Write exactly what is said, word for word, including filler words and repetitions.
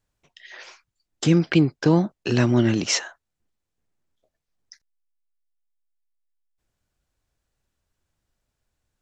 ¿Quién pintó la Mona Lisa?